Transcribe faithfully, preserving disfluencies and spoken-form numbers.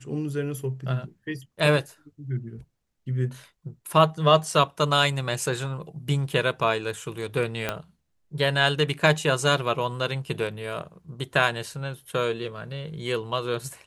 Onun üzerine sohbet Ha, ediyor. Facebook'ta evet. başkasını görüyor gibi. Fat- WhatsApp'tan aynı mesajın bin kere paylaşılıyor, dönüyor. Genelde birkaç yazar var, onlarınki dönüyor. Bir tanesini söyleyeyim, hani Yılmaz Özdemir.